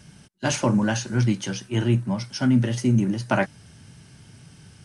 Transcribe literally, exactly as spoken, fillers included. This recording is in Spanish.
Las fórmulas, los dichos y ritmos son imprescindibles para